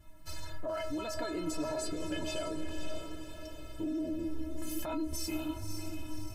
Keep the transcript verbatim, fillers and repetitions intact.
Alright, well let's go into the hospital then, shall we? Ooh, fancy.